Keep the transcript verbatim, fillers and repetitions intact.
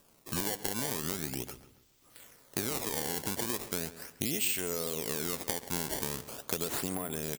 была новая, Новый год. И знаешь, вот интересная вещь, я столкнулся, когда снимали